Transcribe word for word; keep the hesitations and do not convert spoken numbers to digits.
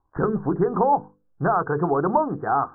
征服天空，那可是我的梦想。